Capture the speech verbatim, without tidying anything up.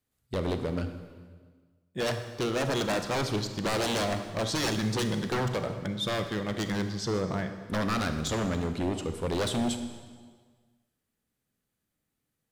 Jeg vil ikke være med. Ja, det vil i hvert fald være træls, hvis de bare vælger at se alle dine ting, men det ghoster dig. Men så er det jo nok ikke interesseret af mig. Nå, nej, nej, men så må man jo give udtryk for det. Jeg synes,